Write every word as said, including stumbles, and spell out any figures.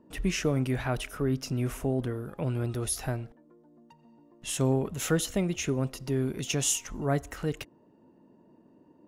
to be showing you how to create a new folder on Windows ten. So the first thing that you want to do is just right click